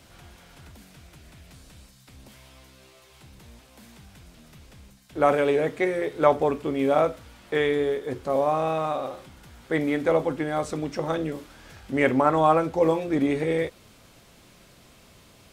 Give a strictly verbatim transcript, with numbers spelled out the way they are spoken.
La realidad es que la oportunidad, eh, estaba pendiente a la oportunidad hace muchos años. Mi hermano Alan Colón dirige